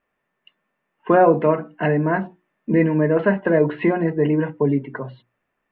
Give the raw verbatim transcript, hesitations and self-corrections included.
Fue autor, además, de numerosas traducciones de libros políticos.